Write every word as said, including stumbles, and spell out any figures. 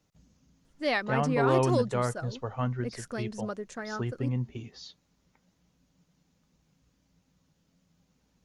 There, my Down dear, below I told in the darkness you so, were hundreds exclaimed of people his mother triumphantly. Sleeping in peace.